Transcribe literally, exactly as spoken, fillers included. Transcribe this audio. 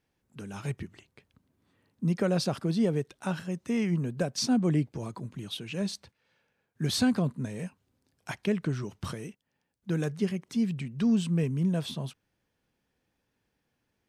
de la République. Nicolas Sarkozy avait arrêté une date symbolique pour accomplir ce geste, le cinquantenaire, à quelques jours près, de la directive du douze mai mille neuf cent soixante.